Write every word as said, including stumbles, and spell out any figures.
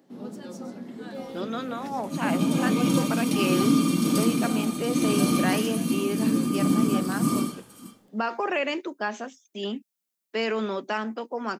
No, no, no, o sea, es un tratamiento para que él lógicamente se distraiga y estire las piernas y demás. Va a correr en tu casa, sí, pero no tanto como acá.